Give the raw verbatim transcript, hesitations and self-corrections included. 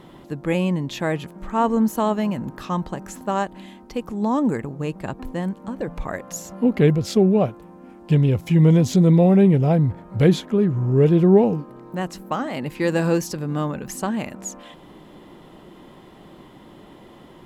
The brain in charge of problem solving and complex thought take longer to wake up than other parts. Okay, but so what? Give me a few minutes in the morning and I'm basically ready to roll. That's fine if you're the host of A Moment of Science.